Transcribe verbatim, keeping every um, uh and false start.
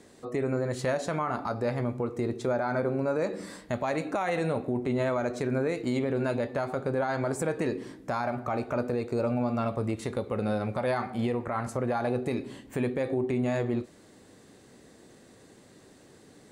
ത്തിരുന്നതിന് ശേഷമാണ് അദ്ദേഹം ഇപ്പോൾ തിരിച്ചു വരാനൊരുങ്ങുന്നത്. പരിക്കായിരുന്നു കൂട്ടിഞ്ഞയെ വലച്ചിരുന്നത്. ഈ വരുന്ന ഗെറ്റാഫെക്കെതിരായ മത്സരത്തിൽ താരം കളിക്കളത്തിലേക്ക് ഇറങ്ങുമെന്നാണ് പ്രതീക്ഷിക്കപ്പെടുന്നത്. നമുക്കറിയാം ഈ ഒരു ട്രാൻസ്ഫർ ജാലകത്തിൽ ഫിലിപ്പെ കൂട്ടിഞ്ഞയെ വിൽ